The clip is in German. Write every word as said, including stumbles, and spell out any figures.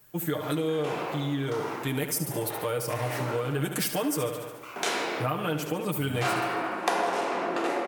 für alle, die den nächsten Trostpreis erhaschen wollen. Der wird gesponsert. Wir haben einen Sponsor für den nächsten.